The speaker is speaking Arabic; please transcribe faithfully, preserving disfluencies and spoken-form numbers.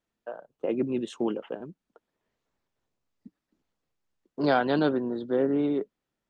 تعجبني بسهولة، فاهم؟ يعني أنا بالنسبة لي